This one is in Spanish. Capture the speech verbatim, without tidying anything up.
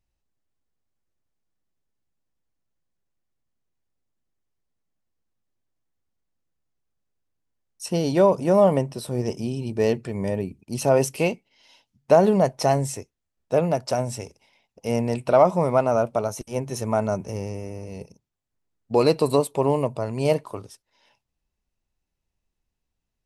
Sí, yo, yo normalmente soy de ir y ver primero y, y ¿sabes qué? Dale una chance, dale una chance. En el trabajo me van a dar para la siguiente semana eh, boletos dos por uno para el miércoles.